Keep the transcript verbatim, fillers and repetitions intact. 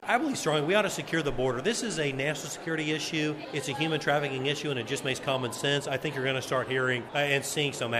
I believe strongly we ought to secure the border. This is a national security issue. It's a human trafficking issue, and it just makes common sense. I think you're going to start hearing uh, and seeing some